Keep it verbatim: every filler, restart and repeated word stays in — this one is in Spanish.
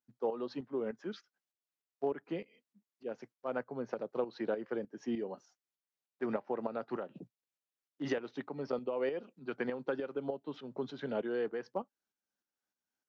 y todos los influencers, porque ya se van a comenzar a traducir a diferentes idiomas de una forma natural. Y ya lo estoy comenzando a ver. Yo tenía un taller de motos, un concesionario de Vespa,